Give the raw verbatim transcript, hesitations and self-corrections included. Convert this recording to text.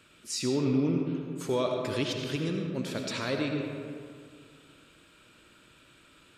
nun vor Gericht bringen und verteidigen.